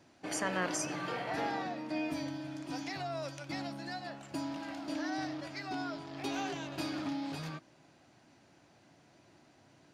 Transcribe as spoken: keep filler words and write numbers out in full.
sanarse. Tranquilos, tranquilos, señores. Eh, tranquilos.